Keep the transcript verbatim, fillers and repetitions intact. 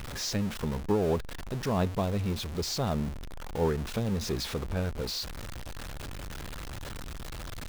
sent from abroad are dried by the heat of the sun, or in furnaces for the purpose.